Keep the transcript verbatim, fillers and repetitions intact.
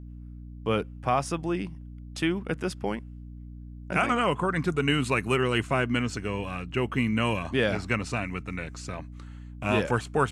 but possibly two at this point. I, I don't know. According to the news, like literally five minutes ago, uh, Joakim Noah yeah. is going to sign with the Knicks. So uh, yeah. for sports